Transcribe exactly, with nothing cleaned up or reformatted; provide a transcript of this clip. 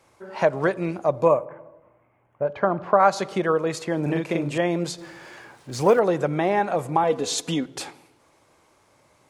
had written a book. That term prosecutor, at least here in the New King James, is literally the man of my dispute.